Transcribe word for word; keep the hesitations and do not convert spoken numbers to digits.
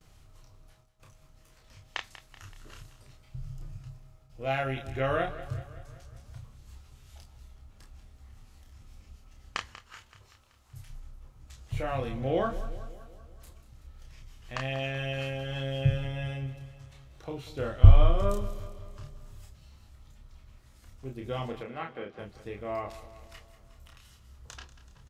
Larry Gura. Charlie Moore. And poster of with the gum, which I'm not going to attempt to take off.